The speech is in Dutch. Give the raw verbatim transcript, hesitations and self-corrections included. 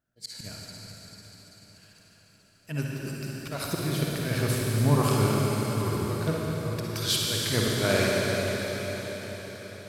Ja. En het, het prachtige is, we krijgen vanmorgen wakker, want het gesprek hebben wij